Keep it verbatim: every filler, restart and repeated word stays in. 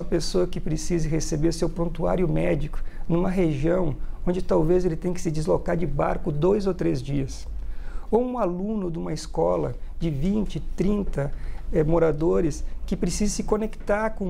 A pessoa que precise receber seu prontuário médico numa região onde talvez ele tenha que se deslocar de barco dois ou três dias. Ou um aluno de uma escola de vinte, trinta eh, moradores que precisa se conectar com